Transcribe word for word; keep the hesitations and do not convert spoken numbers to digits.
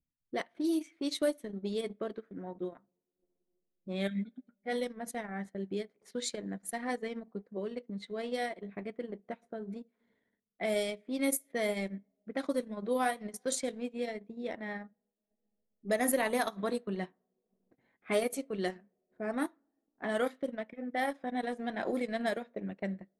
لأ، في في شوية سلبيات برضه في الموضوع. يعني لمّا نيجي نتكلم مثلًا على سلبيات السوشيال نفسها زي ما كنت باقول لِك من شوية، الحاجات اللي بتحصل دي آآ، في ناس بتاخد الموضوع إن السوشيال ميديا دي أنا بانزّل عليها أخباري كلّها، حياتي كلّها، فاهمة؟ أنا رُحت المكان ده، فأنا لازمًا أقول إن أنا رُحت المكان ده.